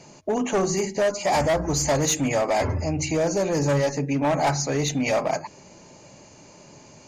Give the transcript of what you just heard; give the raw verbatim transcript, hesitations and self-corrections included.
او توضیح داد که ادب گسترش می‌یابد، امتیاز رضایت بیمار افزایش می‌یابد.